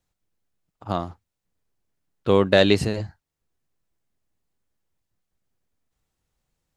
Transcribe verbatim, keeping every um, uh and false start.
हाँ, तो दिल्ली से।